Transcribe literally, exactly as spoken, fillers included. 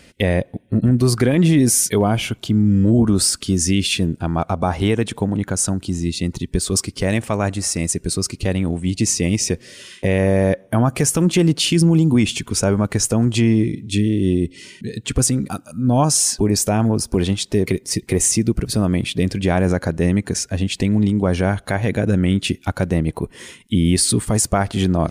É, um dos grandes, eu acho que muros que existe, a, a barreira de comunicação que existe entre pessoas que querem falar de ciência e pessoas que querem ouvir de ciência é, é uma questão de elitismo linguístico, sabe? Uma questão de, de tipo assim, nós, por estarmos, por a gente ter crescido profissionalmente dentro de áreas acadêmicas, a gente tem um linguajar carregadamente acadêmico e isso faz parte de nós.